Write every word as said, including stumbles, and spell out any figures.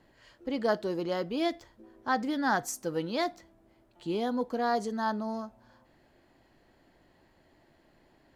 Приготовили обед, а двенадцатого нет. Кем украдено оно?